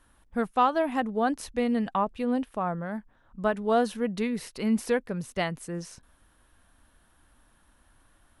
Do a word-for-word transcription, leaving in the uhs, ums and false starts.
Her father had once been an opulent farmer, but was reduced in circumstances.